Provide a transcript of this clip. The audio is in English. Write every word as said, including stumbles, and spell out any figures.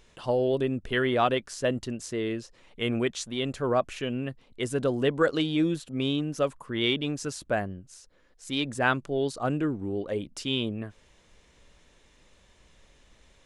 told in periodic sentences in which the interruption is a deliberately used means of creating suspense. See examples under Rule eighteen.